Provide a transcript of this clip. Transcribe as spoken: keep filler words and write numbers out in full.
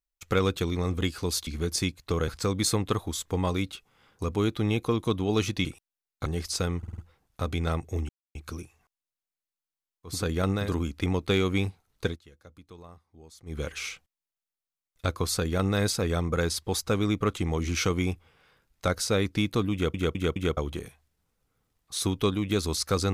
Preleteli len v rýchlosti vecí, ktoré chcel by som trochu spomaliť, lebo je tu niekoľko dôležitých a nechcem, aby nám unikli. Sa Janne druhý Timotejovi, tretia kapitola, ôsmy verš. Ako sa Jannes a Jambres postavili proti Mojžišovi, tak sa aj títo ľudia budia budia budia. Sú to ľudia zo skazeného